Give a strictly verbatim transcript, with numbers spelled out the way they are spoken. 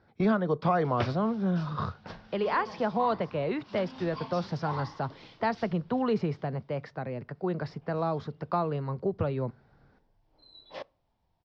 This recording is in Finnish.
Ihan niinku Thaimaassa. Se on... Eli S ja H tekee yhteistyötä tossa sanassa. Tästäkin tuli siis tänne tekstari, eli kuinka sitten lausutte kalliimman kuplajuon...